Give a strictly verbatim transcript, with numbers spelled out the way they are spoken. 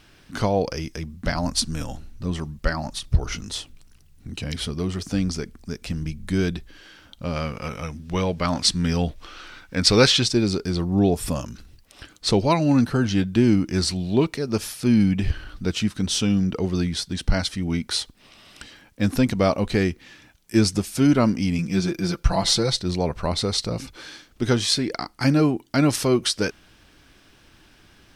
call a, a balanced meal. Those are balanced portions. Okay, so those are things that, that can be good, uh, a, a well-balanced meal. And so that's just it as a, as a rule of thumb. So what I want to encourage you to do is look at the food that you've consumed over these, these past few weeks and think about, okay, is the food I'm eating, is it is it processed? Is a lot of processed stuff? Because you see, I know I know folks that